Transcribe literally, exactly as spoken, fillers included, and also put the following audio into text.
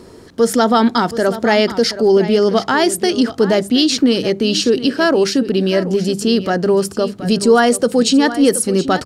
По словам авторов проекта «Школа Белого Аиста», их подопечные – это еще и хороший пример для детей и подростков. Ведь у аистов очень ответственный подход